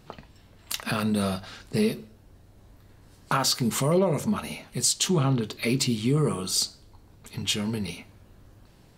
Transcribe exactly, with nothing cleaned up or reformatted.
and uh, they're asking for a lot of money. It's two hundred eighty euros in Germany.